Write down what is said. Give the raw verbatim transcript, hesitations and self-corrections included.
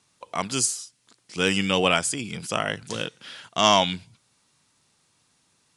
I'm just letting you know what I see. I'm sorry, but um,